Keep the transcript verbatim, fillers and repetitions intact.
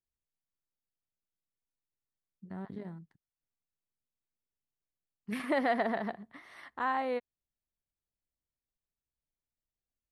Não adianta. Ai,